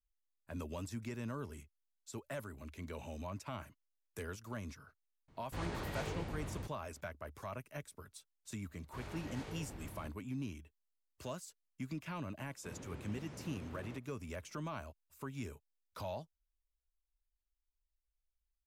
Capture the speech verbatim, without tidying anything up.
And the ones who get in early so everyone can go home on time. There's Grainger, offering professional-grade supplies backed by product experts so you can quickly and easily find what you need. Plus, you can count on access to a committed team ready to go the extra mile for you. Call,